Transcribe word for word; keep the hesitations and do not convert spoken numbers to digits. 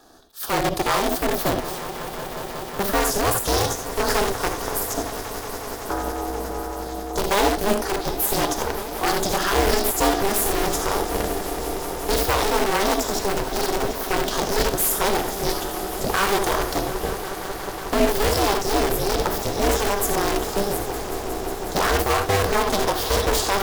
Folge drei von fünf. Bevor es losgeht, noch ein Podcast-Tipp. Die Welt wird komplizierter und die Geheimdienste müssen mithalten. Wie verändern neue Technologien von K I bis Cyberkrieg die Arbeiterabdeckung? Und wie reagieren sie auf die internationalen Krisen? Die Antworten laut dem Raketenstart